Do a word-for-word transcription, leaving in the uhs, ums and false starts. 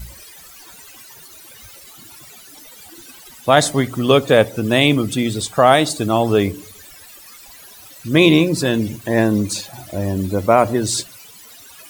Last week we looked at the name of Jesus Christ and all the meanings and and and about His